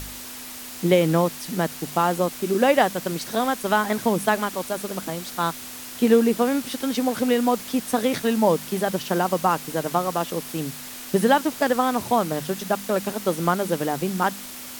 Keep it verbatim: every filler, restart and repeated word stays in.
ליהנות מהתקופה הזאת, כאילו לא יודעת, אתה משתחרר מהצבא, אין לך מושג מה אתה רוצה לעשות עם החיים שלך, כאילו לפעמים פשוט אנשים הולכים ללמוד כי צריך ללמוד, כי זה השלב הבא, כי זה הדבר הבא שעושים, וזה לאו דווקא הדבר הנכון, ואני חושבת שדווקא לקחת את הזמן הזה ולהבין מה,